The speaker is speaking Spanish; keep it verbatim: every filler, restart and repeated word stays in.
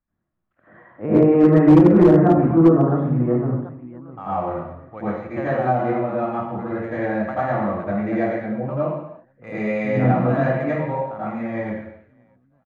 Eh, me leí el primer capítulo, no lo estoy viendo. Ah, bueno, pues sí que es la, digamos, la más popular en España, bueno, también diría que en el mundo. Eh, la Rueda del Tiempo también es